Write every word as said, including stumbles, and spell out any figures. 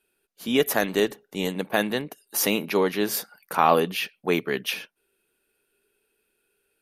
He attended the independent Saint George's College, Weybridge.